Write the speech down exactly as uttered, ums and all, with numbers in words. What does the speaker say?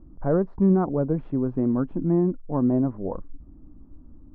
Pirates knew not whether she was a merchantman or man of war.